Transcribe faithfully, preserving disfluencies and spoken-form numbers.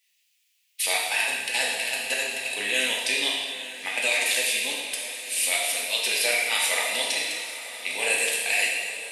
فهد هد هد هد كلنا نطينا ما عدا واحد خاف ينط، فالقطر ترقع فراح نطت. الولد ده قاعد